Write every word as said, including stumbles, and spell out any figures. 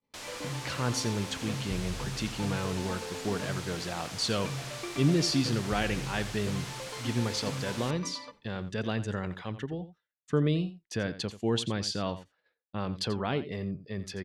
constantly tweaking and critiquing my own work before it ever goes out. And so in this season of writing, I've been giving myself deadlines, um, deadlines that are uncomfortable for me to, to force myself um, to write and, and to